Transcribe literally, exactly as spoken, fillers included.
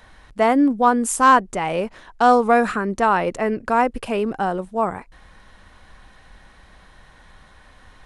Then, one sad day, Earl Rohan died and Guy became Earl of Warwick.